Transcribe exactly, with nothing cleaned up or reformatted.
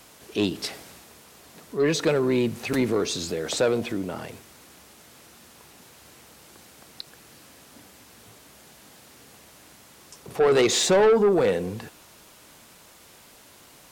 eight. We're just going to read three verses there, seven through nine. For they sow the wind